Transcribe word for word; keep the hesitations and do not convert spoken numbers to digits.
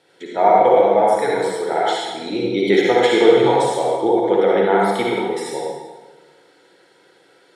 Důležitá pro albánské hospodářství je těžba přírodního asfaltu a potravinářský průmysl.